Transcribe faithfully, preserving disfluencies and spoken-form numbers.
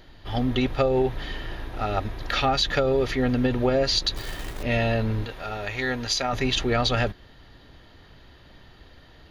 Home Depot, um, Costco if you're in the Midwest, and uh, here in the Southeast we also have